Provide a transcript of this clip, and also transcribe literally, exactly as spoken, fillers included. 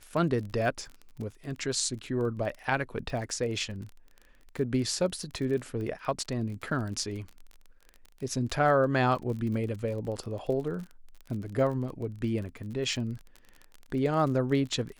funded debt with interest secured by adequate taxation could be substituted for the outstanding currency, its entire amount would be made available to the holder, and the government would be in a condition beyond the reach of